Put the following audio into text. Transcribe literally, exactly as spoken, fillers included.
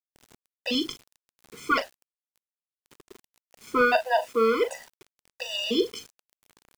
eight, foot, foot, foot, eight,